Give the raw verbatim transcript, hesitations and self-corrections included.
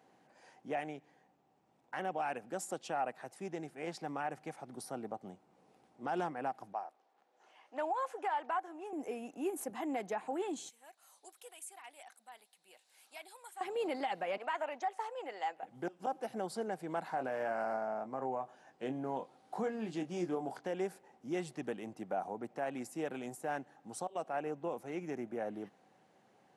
يعني أنا أبغى أعرف قصة شعرك حتفيدني في إيش لما أعرف كيف حتقص لي بطني؟ ما لهم علاقة في بعض. نواف قال بعضهم ينسب هالنجاح وينشهر وبكذا يصير عليه إقبال كبير، يعني هم فاهمين اللعبة، يعني بعض الرجال فاهمين اللعبة بالضبط. إحنا وصلنا في مرحلة يا مروة إنه كل جديد ومختلف يجذب الانتباه، وبالتالي يصير الإنسان مسلط عليه الضوء فيقدر يبيع لي